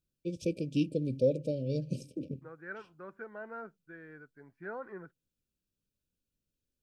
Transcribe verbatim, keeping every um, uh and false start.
Yo checo aquí con mi torta, a ver. Nos dieron dos semanas de detención y nos